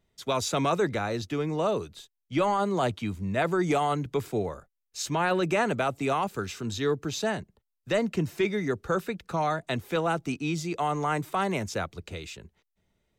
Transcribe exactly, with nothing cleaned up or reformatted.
while some other guy is doing loads. Yawn like you've never yawned before. Smile again about the offers from zero percent. Then configure your perfect car and fill out the easy online finance application.